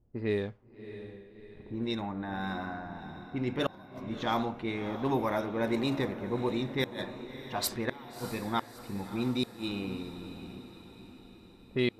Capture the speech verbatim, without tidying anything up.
Sì. Quindi non... eh, quindi però diciamo che dopo ho guardato quella dell'Inter perché dopo l'Inter ci ha sperato per un attimo, quindi Sì,